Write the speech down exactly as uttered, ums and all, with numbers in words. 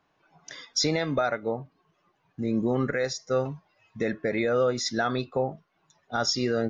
Sin embargo, ningún resto del período islámico ha sido encontrado.